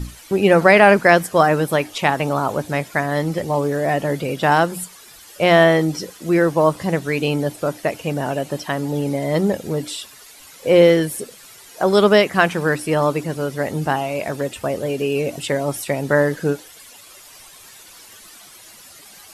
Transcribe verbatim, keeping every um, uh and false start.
You know, right out of grad school, I was like chatting a lot with my friend while we were at our day jobs. And we were both kind of reading this book that came out at the time, Lean In, which is a little bit controversial because it was written by a rich white lady, Sheryl Strandberg, who